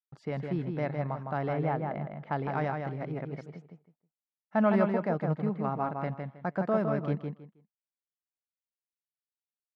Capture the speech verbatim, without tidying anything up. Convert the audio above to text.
Sien Fiin perhe mahtailee jälleen, Callie ajatteli ja irvisti. Hän oli jo pukeutunut juhlaa varten, vaikka toivoikin,